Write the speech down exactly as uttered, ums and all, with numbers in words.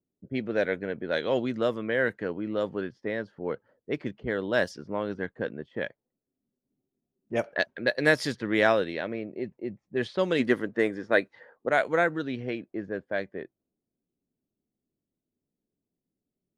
people that are gonna be like, "Oh, we love America. We love what it stands for." They could care less as long as they're cutting the check. Yep. A and tha and that's just the reality. I mean, it it there's so many different things. It's like what I what I really hate is the fact that